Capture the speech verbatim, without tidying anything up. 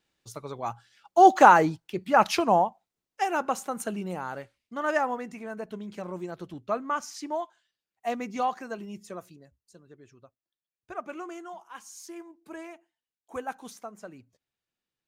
questa cosa qua. Hawkeye, che piaccia o no, era abbastanza lineare. Non aveva momenti che mi hanno detto minchia, ha rovinato tutto. Al massimo è mediocre dall'inizio alla fine, se non ti è piaciuta. Però perlomeno ha sempre quella costanza lì.